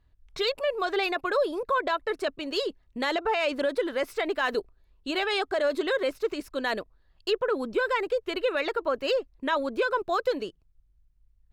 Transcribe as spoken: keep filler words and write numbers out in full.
Treatment మొదలైనప్పుడు ఇంకో doctor చెప్పింది నలభై ఐదు రోజులు రెస్ట్ అని కాదు. ఇరవై ఒక్క రోజులు రెస్ట్ తీసుకున్నాను. ఇప్పుడు ఉద్యోగానికి తిరిగి వెళ్ళకపోతే నా ఉద్యోగం పోతుంది.